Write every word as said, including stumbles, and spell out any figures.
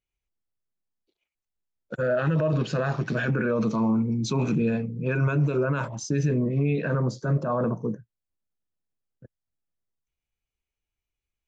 آه، انا برضو بصراحه كنت بحب الرياضه طبعا من صغري، يعني هي الماده اللي انا حسيت ان ايه انا مستمتع وانا باخدها.